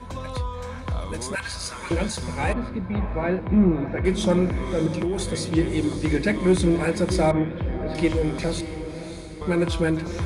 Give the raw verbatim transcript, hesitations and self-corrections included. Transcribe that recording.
Letzten Endes ist es auch ein ganz breites Gebiet, weil mh, da geht es schon damit los, dass wir eben Legal Tech Lösungen im Einsatz haben. Es geht um Trust Management.